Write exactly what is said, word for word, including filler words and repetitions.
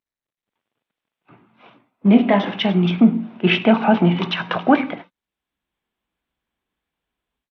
Нэг даалгавчаар ниснэ. Гэхдээ хол нисэж чадахгүй л дээ.